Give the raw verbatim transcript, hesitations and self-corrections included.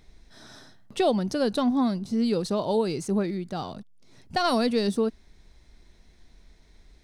就我们这个状况其实有时候偶尔也是会遇到，当然我会觉得说